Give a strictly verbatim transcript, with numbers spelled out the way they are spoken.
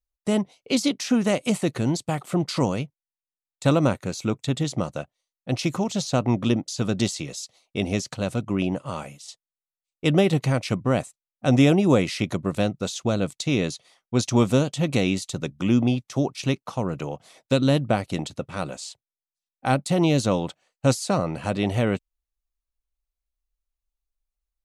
Then is it true they're Ithacans back from Troy?" Telemachus looked at his mother, and she caught a sudden glimpse of Odysseus in his clever green eyes. It made her catch her breath, and the only way she could prevent the swell of tears was to avert her gaze to the gloomy, torchlit corridor that led back into the palace. At ten years old, her son had inherited